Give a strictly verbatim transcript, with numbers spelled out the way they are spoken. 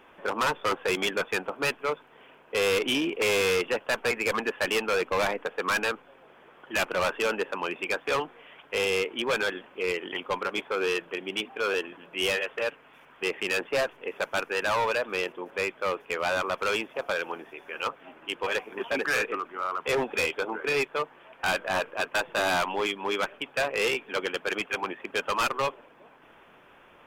más, son seis mil doscientos metros, eh, y eh, ya está prácticamente saliendo de COGAS esta semana la aprobación de esa modificación, eh, y bueno, el, el, el compromiso de, del ministro del día de ayer de financiar esa parte de la obra mediante un crédito que va a dar la provincia para el municipio, ¿no? Y poder ejecutar es un crédito, lo que va a dar la provincia. Es un crédito, es un crédito a, a, a tasa muy muy bajita, eh, lo que le permite al municipio tomarlo